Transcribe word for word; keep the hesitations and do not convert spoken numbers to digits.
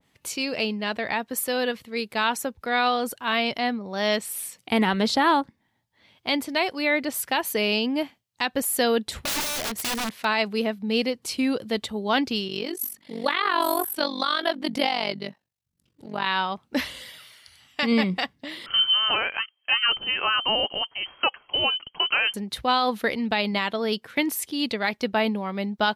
to another episode of Three Gossip Girls. I am Liz. And I'm Michelle. And tonight we are discussing episode twelve of season five. We have made it to the twenties. Wow. Salon of the Dead. Wow. mm. Season twelve, written by Natalie Krinsky, directed by Norman Buck.